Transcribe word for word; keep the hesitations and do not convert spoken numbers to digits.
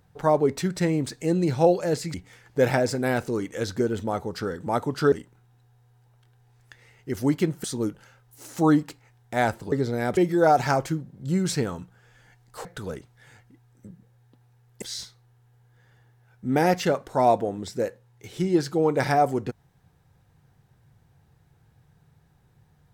Probably two teams in the whole S E C that has an athlete as good as Michael Trigg. Michael Trigg, if we can absolute freak athlete, as an athlete, figure out how to use him correctly, matchup problems that he is going to have with